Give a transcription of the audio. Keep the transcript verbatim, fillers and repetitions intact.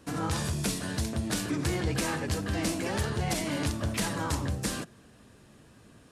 You really got a good thing going.